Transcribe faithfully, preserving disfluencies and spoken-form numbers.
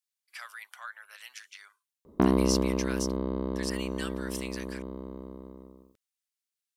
recovering partner that injured you that needs to be addressed. There's any number of things I could...